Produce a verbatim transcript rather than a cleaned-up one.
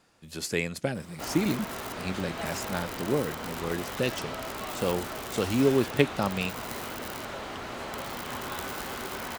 You just say in Spanish, like ceiling. And he'd be like, that's not the word. The word is techo. So, so he always picked on me